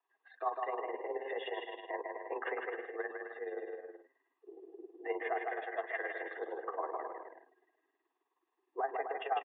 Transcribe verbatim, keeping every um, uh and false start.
sculpting is inefficient and increases risk to the intractable structures, including the cornea. Life cycle chop